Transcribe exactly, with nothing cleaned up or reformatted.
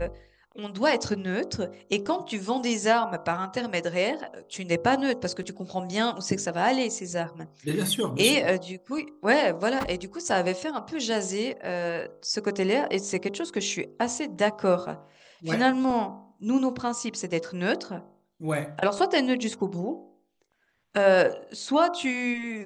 on doit être neutre. Et quand tu vends des armes par intermédiaire, tu n'es pas neutre parce que tu comprends bien où c'est que ça va aller, ces armes. Mais bien sûr, bien Et sûr. euh, du coup, ouais, voilà. Et du coup, ça avait fait un peu jaser euh, ce côté-là. Et c'est quelque chose que je suis assez d'accord. Ouais, Finalement, nous, nos principes, c'est d'être neutre. ouais. Alors, soit tu es neutre jusqu'au bout, euh, soit tu